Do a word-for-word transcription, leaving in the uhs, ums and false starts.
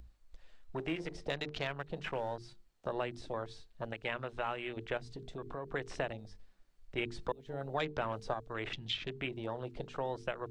With these extended camera controls, the light source, and the gamma value adjusted to appropriate settings, the exposure and white balance operations should be the only controls that require